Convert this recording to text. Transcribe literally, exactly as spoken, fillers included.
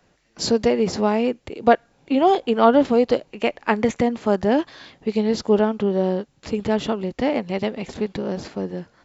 so that is why they, but you know in order for you to get understand further we can just go down to the Singtel shop later and let them explain to us further